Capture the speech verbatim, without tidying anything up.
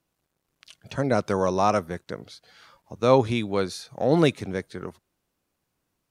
It turned out there were a lot of victims. Although he was only convicted of